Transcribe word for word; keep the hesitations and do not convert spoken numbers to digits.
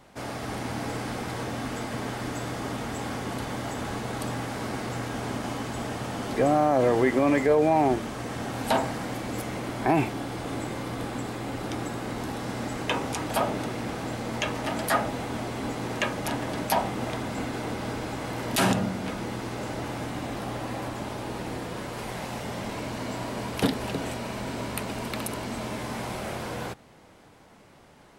God, are we going to go on? Hey.